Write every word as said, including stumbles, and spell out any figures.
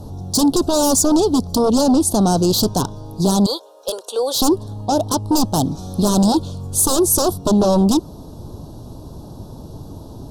जिनके प्रयासों ने विक्टोरिया में समावेशिता यानी इंक्लूजन और अपनापन यानी सेंस ऑफ बिलोंगिंग